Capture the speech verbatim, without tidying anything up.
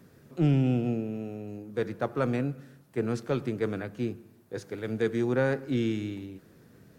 Mm, veritablement que no és que el tinguem aquí, és que l'hem de viure i